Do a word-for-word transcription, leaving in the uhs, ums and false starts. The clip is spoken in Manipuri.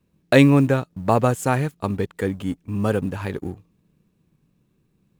ꯑꯩꯉꯣꯟꯗ ꯕꯥꯕꯥꯁꯥꯍꯦꯕ ꯑꯝꯕꯦꯗꯀꯔꯒꯤ ꯃꯔꯝꯗ ꯍꯥꯏꯔꯛꯎ꯫